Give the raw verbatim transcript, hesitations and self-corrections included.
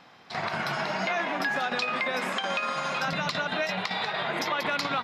Kevin Zane because Nazar Zadre masih panjang dulu.